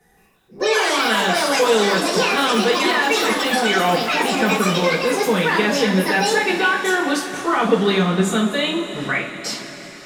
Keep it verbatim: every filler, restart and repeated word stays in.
We don't want to spoil what's to come, but yes, I think we are all pretty comfortable at this point guessing that that second doctor was probably onto something. Right.